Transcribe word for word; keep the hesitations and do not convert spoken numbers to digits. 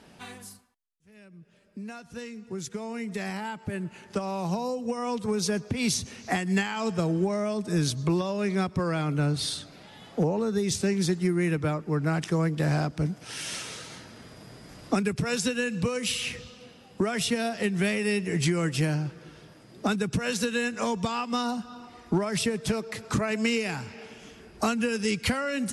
Nothing was going to happen. The whole world was at peace, and now the world is blowing up around us. All of these things that you read about were not going to happen. Under President Bush, Russia invaded Georgia. Under President Obama, Russia took Crimea. Under the current